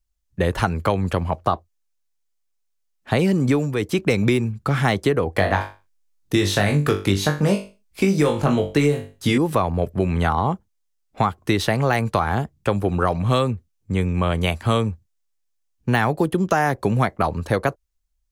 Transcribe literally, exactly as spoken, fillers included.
để thành công trong học tập. Hãy hình dung về chiếc đèn pin có hai chế độ cài đặt. Tia sáng cực kỳ sắc nét khi dồn thành một tia chiếu vào một vùng nhỏ, hoặc tia sáng lan tỏa trong vùng rộng hơn nhưng mờ nhạt hơn. Não của chúng ta cũng hoạt động theo cách